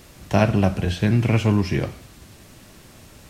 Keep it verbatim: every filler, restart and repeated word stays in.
la present resolució.